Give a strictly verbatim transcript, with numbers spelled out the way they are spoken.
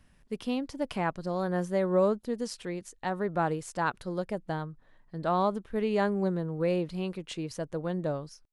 They came to the capital, and as they rode through the streets, everybody stopped to look at them, and all the pretty young women waved handkerchiefs at the windows.